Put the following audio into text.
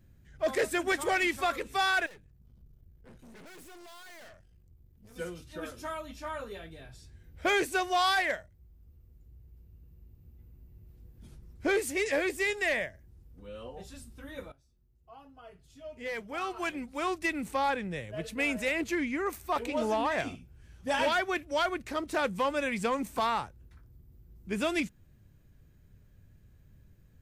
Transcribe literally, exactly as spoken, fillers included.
Okay, so which one are you fucking fighting? Who's the liar? It was, so was, it was Charlie Charlie, I guess. Who's the liar? Who's he, who's in there? Will. It's just the three of us. On my children. Yeah, Will wouldn't. Will didn't fight in there, which means Andrew, you're a fucking liar. Why would Why would Cumtard vomit at his own fart? There's only